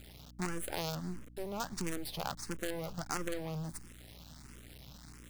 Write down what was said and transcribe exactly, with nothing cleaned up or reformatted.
was, um, they're not jams traps, but they're the other ones.